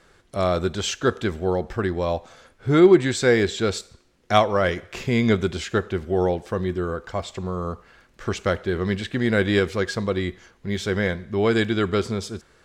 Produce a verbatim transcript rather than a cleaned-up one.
uh, the descriptive world pretty well. Who would you say is just outright king of the descriptive world from either a customer perspective? I mean, just give me an idea of like somebody, when you say, man, the way they do their business, it's